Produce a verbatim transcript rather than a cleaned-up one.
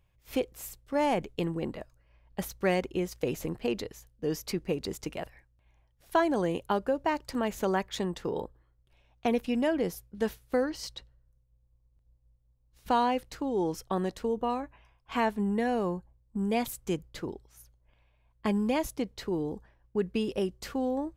Fit spread in window. A spread is facing pages, those two pages together. Finally, I'll go back to my selection tool, and if you notice, the first five tools on the toolbar have no nested tools. A nested tool would be a tool